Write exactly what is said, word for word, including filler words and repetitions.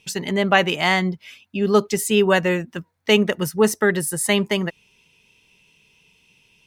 And then by the end, you look to see whether the thing that was whispered is the same thing that